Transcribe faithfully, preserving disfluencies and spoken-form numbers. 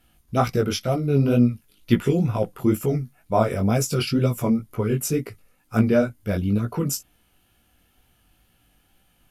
Nach der bestandenen Diplom-Hauptprüfung war er Meisterschüler von Poelzig an der Berliner Kunst.